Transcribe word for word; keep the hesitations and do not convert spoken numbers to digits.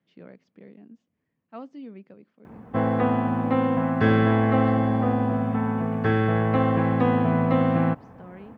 your experience. How was the Eureka Week for you? Story.